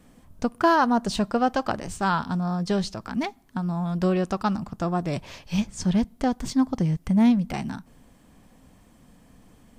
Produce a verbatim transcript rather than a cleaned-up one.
とか、まあ、あと職場とかでさ、あの上司とかね、あの同僚とかの言葉で、え、それって私のこと言ってないみたいな